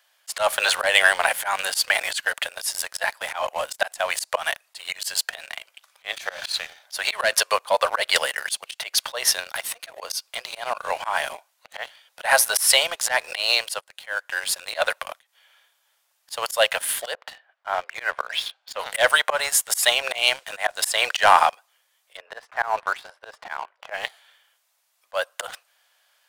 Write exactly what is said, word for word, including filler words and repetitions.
stuff in his writing room, and I found this manuscript, and this is exactly how it was. That's how he spun it, to use his pen name. Interesting. So he writes a book called The Regulators, which takes place in, I think it was Indiana or Ohio. Okay. But it has the same exact names of the characters in the other book. So it's like a flipped um, universe. So mm-hmm. everybody's the same name, and they have the same job in this town versus this town. Okay. But the